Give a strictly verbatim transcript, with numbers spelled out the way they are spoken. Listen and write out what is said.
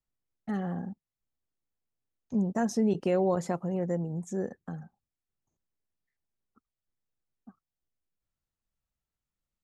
啊，嗯，当时你给我小朋友的名字啊。